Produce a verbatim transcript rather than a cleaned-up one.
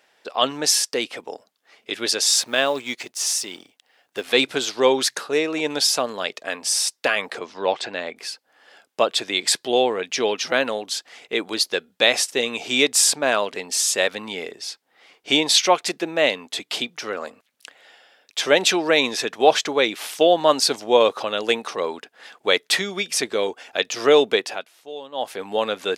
Unmistakable. It was a smell you could see. The vapours rose clearly in the sunlight and stank of rotten eggs. But to the explorer George Reynolds, it was the best thing he had smelled in seven years. He instructed the men to keep drilling. Torrential rains had washed away four months of work on a link road, where two weeks ago a drill bit had fallen off in one of the